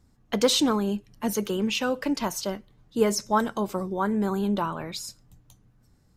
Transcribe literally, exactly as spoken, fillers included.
Additionally, as a game show contestant, he has won over one million dollars.